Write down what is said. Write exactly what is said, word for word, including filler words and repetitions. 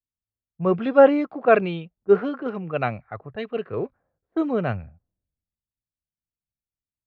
मोब्लिबारि कुकारनि गोहो गोहोम गोनां आखुथायफोरखौ सोमोनाङो।